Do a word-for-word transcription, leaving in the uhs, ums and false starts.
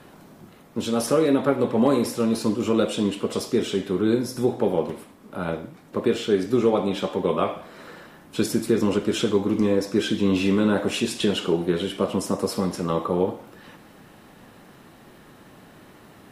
Znaczy, nastroje na pewno po mojej stronie są dużo lepsze niż podczas pierwszej tury z dwóch powodów. Po pierwsze, jest dużo ładniejsza pogoda. Wszyscy twierdzą, że pierwszego grudnia jest pierwszy dzień zimy, no jakoś jest ciężko uwierzyć, patrząc na to słońce naokoło.